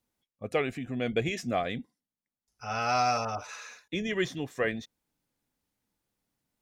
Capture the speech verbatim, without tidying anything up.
I don't know if you can remember his name. Ah. In the original French,